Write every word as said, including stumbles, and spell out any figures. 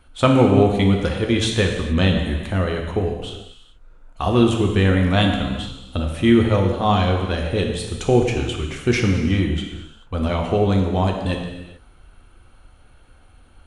Some were walking with the heavy step of men who carry a corpse. Others were bearing lanterns, and a few held high over their heads the torches which fishermen use when they are hauling the white net